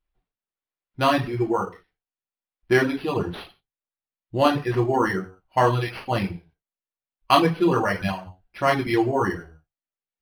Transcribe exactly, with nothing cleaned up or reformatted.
Nine do the work. They're the killers. One is a warrior, Harlan explained. I'm a killer right now, trying to be a warrior.